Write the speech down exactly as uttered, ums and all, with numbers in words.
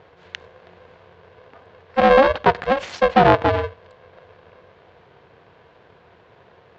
Ремонт открыть в Симферополе.